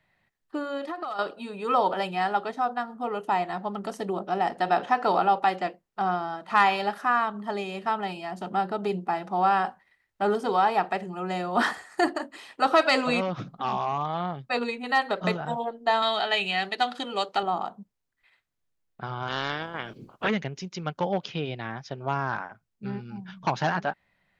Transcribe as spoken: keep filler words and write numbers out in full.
คือถ้าเกิดว่าอยู่ยุโรปอะไรเงี้ยเราก็ชอบนั่งพวกรถไฟนะเพราะมันก็สะดวกก็แหละแต่แบบถ้าเกิดว่าเราไปจากเอ่อไทยแล้วข้ามทะเลข้ามอะไรเงี้ยส่วนมากก็บินไปเพราะว่าเรารู้สึกว่าอยากไปถึงเร็วๆแล้วค่อยไปลุเออยอ๋อไปลุยที่นั่นแบบไปเดิเออแล้วนดาวอะไรเงี้ยไม่ต้องขึ้นรถตลอดอ่าเอออย่างนั้นจริงๆมันก็โอเคนะฉันว่าอือืมมของฉันอาจจะ